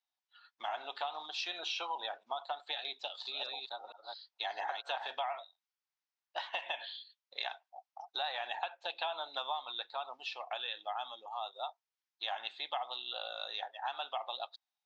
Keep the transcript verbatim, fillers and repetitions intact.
مع انه كانوا ماشيين الشغل يعني ما كان في اي تاخير يعني حتى في بعض يعني لا يعني حتى كان النظام اللي كانوا مشوا عليه اللي عملوا هذا يعني في بعض يعني عمل بعض الاقسام